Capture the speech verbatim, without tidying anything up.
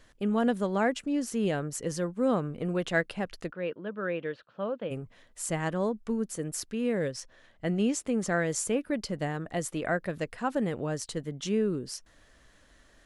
In one of the large museums is a room in which are kept the great liberators' clothing, saddle, boots, and spears, and these things are as sacred to them as the Ark of the Covenant was to the Jews.